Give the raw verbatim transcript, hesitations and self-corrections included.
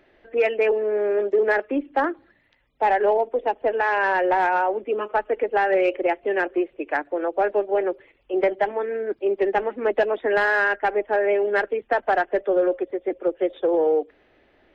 piel de un, de un artista para luego pues hacer la, la última fase, que es la de creación artística, con lo cual pues bueno, intentamos intentamos meternos en la cabeza de un artista para hacer todo lo que es ese proceso